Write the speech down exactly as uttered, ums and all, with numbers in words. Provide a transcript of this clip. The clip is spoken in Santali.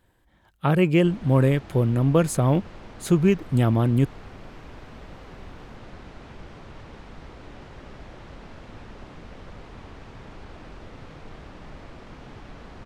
ᱟᱨᱮᱜᱮᱞ ᱢᱚᱲᱮ ᱯᱷᱚᱱ ᱱᱚᱢᱵᱚᱨ ᱥᱟᱣ ᱥᱩᱵᱤᱫᱷ ᱧᱟᱢᱟᱱ ᱧᱩᱛᱩᱢ